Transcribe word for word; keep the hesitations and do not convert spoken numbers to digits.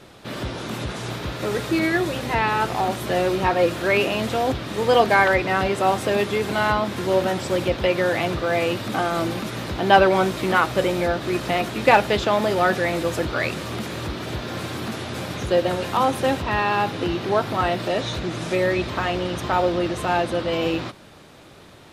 Over here we have also, we have a gray angel. The little guy right now, he's also a juvenile. He will eventually get bigger and gray. Um, another one to not put in your reed tank. If you've got a fish only, larger angels are great. So then we also have the dwarf lionfish. He's very tiny. He's probably the size of a